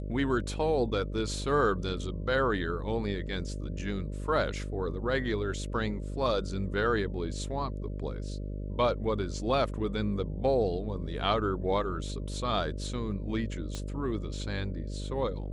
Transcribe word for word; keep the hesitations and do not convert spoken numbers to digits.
We were told that this served as a barrier only against the June fresh, for the regular spring floods invariably swamp the place. But what is left within the bowl when the outer waters subside soon leaches through the sandy soil.